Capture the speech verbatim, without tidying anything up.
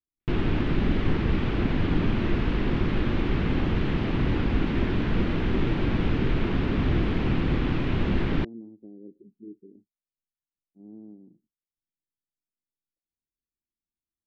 महासागर पृथ्वी पे। हाँ